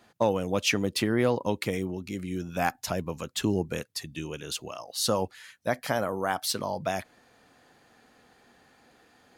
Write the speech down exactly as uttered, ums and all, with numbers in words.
Oh, and what's your material? Okay, we'll give you that type of a tool bit to do it as well. So that kind of wraps it all back.